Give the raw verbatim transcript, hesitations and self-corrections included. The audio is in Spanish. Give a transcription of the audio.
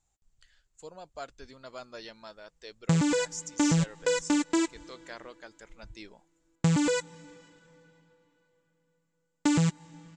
Forma parte de una banda llamada The Broadcasting Service, que toca rock alternativo.